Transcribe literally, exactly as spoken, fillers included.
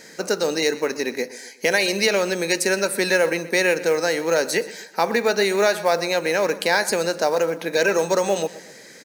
அழுத்தத்தை வந்து ஏற்படுத்தியிருக்கு. ஏன்னா இந்தியாவில் வந்து மிகச்சிறந்த ஃபீல்டர் அப்படின்னு பேர் எடுத்தவர் தான் யுவராஜ். அப்படி பார்த்தா யுவராஜ் பார்த்தீங்க அப்படின்னா ஒரு கேட்சை வந்து தவற விட்டுருக்காரு. ரொம்ப ரொம்ப